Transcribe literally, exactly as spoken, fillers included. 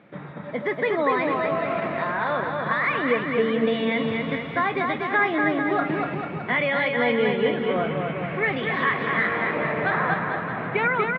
Is this thing on? Oh, hi, you B-man. Decided to try a new look. How do you like my new uniform? Pretty hot. Gerald!